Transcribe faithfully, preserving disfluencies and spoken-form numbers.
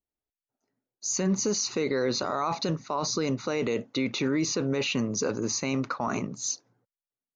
Census figures are often falsely inflated due to resubmissions of the same coins.